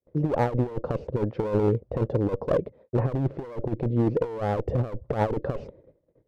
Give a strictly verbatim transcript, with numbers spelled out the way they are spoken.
What does the ideal customer journey tend to look like? And how do you feel like we could use A I to help guide a customer